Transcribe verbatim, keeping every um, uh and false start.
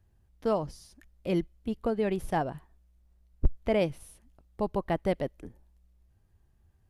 dos. El Pico de Orizaba. tres. Popocatépetl.